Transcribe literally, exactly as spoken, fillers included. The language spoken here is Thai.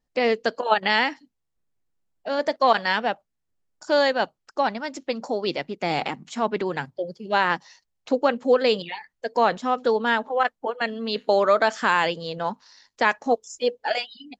แต่แต่ก่อนนะเออแต่ก่อนนะแบบเคยแบบก่อนที่มันจะเป็นโควิดอะพี่แต่แอมชอบไปดูหนังตรงที่ว่าทุกวันพุธอะไรอย่างเงี้ยแต่ก่อนชอบดูมากเพราะว่าพุธมันมีโปรลดราคาอะไรอย่างงี้เนาะจากหกสิบอะไรอย่างงี้